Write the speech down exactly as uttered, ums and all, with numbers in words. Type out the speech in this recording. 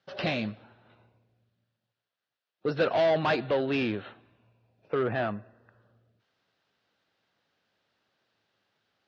came was that all might believe through him.